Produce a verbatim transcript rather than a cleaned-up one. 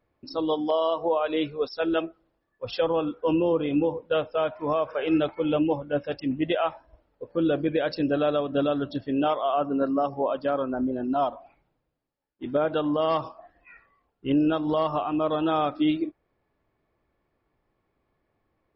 صلى الله عليه وسلم وشر الأمور محدثاتها فإن كل محدثة بدعة وكل بدعة ضلالة والضلالة في النار أعاذنا الله وأجارنا من النار عباد الله إن الله أمرنا في